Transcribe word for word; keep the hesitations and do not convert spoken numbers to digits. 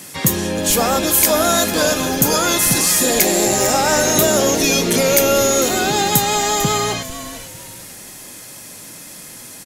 Trying to find better words to say. I love you, girl.